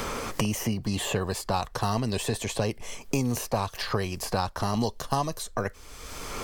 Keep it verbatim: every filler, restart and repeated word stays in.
D C B service dot com and their sister site in stock trades dot com. Look, comics are